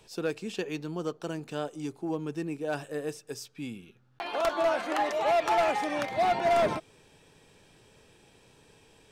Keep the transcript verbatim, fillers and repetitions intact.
saraakiisha ciidamada qaranka iyo kuwa madaniga ah ee S S P